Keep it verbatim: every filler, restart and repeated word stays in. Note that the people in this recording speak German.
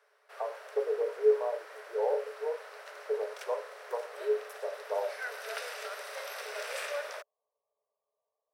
Am Stelle der ehemaligen Georgenburg ist das Schloss Schloss Löwenstein gebaut.